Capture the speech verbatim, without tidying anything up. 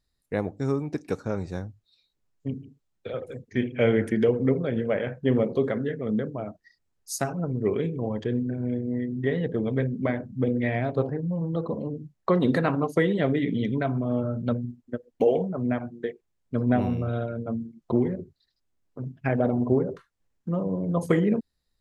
ra một cái hướng tích cực hơn thì sao? Ừ, Ờ, thì ừ, thì đúng đúng là như vậy á, nhưng mà tôi cảm giác là nếu mà sáu năm rưỡi ngồi trên ờ, ghế nhà trường ở bên ban- bên Nga á, tôi thấy nó, nó có, có những cái năm nó phí nha, ví dụ những năm ờ, năm năm bốn năm năm đi, năm năm Ừ. ờ, năm cuối á, hai ba năm cuối á, nó nó phí lắm.